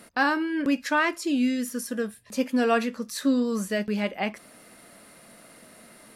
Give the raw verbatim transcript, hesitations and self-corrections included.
Um, we tried to use the sort of technological tools that we had access